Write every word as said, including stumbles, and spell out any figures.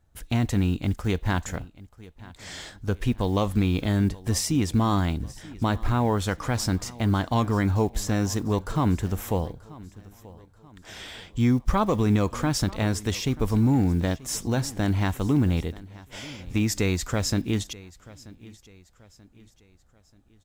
Antony and Cleopatra. The people love me, and the sea is mine. My powers are crescent, and my auguring hope says it will come to the full. You probably know crescent as the shape of a moon that's less than half illuminated. These days, crescent is